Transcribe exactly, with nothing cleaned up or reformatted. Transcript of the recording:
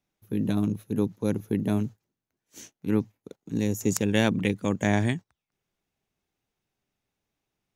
फिर डाउन, फिर ऊपर, फिर डाउन, फिर ऊपर, ऐसे चल रहा है। अब ब्रेकआउट आया है।